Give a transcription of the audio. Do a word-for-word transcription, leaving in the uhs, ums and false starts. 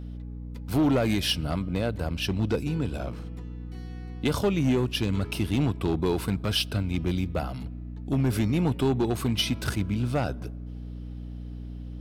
ואולי ישנם בני אדם שמודעים אליו. יכול להיות שהם מכירים אותו באופן פשטני בליבם, ומבינים אותו באופן שטחי בלבד.